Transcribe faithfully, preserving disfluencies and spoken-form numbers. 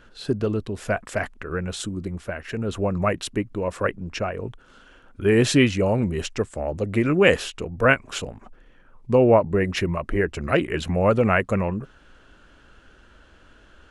said the little fat factor in a soothing fashion, as one might speak to a frightened child. "This is young Mister Fothergill West of Branksome, though what brings him up here tonight is more than I can under—"